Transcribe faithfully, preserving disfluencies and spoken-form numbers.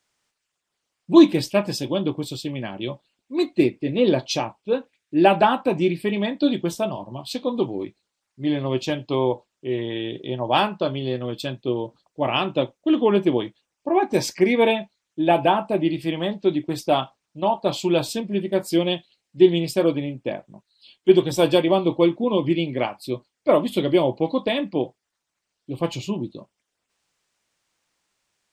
Voi che state seguendo questo seminario, mettete nella chat la data di riferimento di questa norma, secondo voi, millenovecentonovanta, millenovecentoquaranta, quello che volete voi. Provate a scrivere la data di riferimento di questa nota sulla semplificazione del Ministero dell'Interno. Vedo che sta già arrivando qualcuno, vi ringrazio, però visto che abbiamo poco tempo, lo faccio subito.